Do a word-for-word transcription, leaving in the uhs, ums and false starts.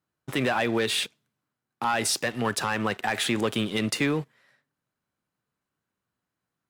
something that I wish I spent more time like actually looking into.